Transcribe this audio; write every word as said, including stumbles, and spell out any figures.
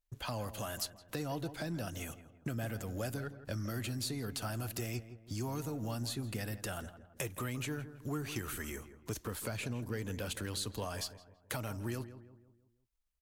Power plants, they all depend on you. No matter the weather, emergency, or time of day, you're the ones who get it done. At Grainger, we're here for you with professional-grade industrial supplies. Count on real